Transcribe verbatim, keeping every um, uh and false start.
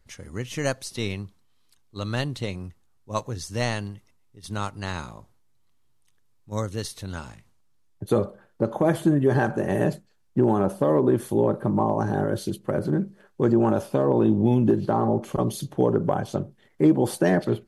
Sorry, Richard Epstein lamenting what was then is not now. More of this tonight. So the question that you have to ask, do you want a thoroughly flawed Kamala Harris as president, or do you want a thoroughly wounded Donald Trump supported by some able staffers